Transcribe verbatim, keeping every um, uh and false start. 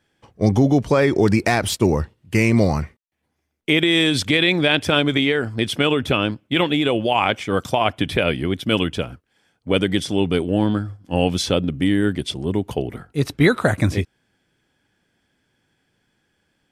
on Google Play or the App Store. Game on. It is getting that time of the year. It's Miller time. You don't need a watch or a clock to tell you. It's Miller time. Weather gets a little bit warmer. All of a sudden, the beer gets a little colder. It's beer cracking season.